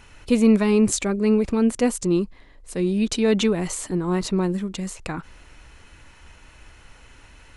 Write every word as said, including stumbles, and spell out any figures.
'Tis in vain struggling with one's destiny, so you to your Jewess, and I to my little Jessica.